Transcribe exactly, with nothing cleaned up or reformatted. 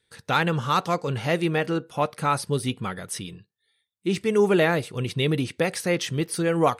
deinem Hardrock- und Heavy-Metal-Podcast-Musikmagazin. Ich bin Uwe Lerch und ich nehme dich backstage mit zu den Rock